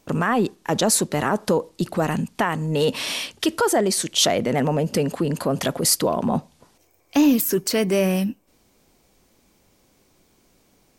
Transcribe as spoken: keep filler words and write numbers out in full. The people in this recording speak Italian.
Ormai ha già superato i quaranta anni. Che cosa le succede nel momento in cui incontra quest'uomo? Eh, succede...